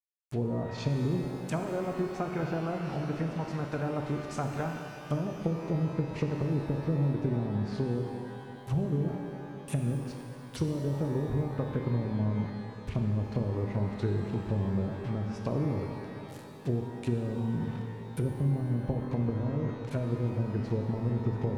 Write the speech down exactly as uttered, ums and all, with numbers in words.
våra källor. Ja, relativt säkra källor. Om det finns något som heter relativt säkra. Ja, och om vi ska försöka ta utveckla den lite grann så har du, Kenneth, tror jag det ändå hört att ekonomen planerar att ta över från styrelseordförande nästa år. Och eh, resonemangen bakom det här är väl helt enkelt så att man inte ska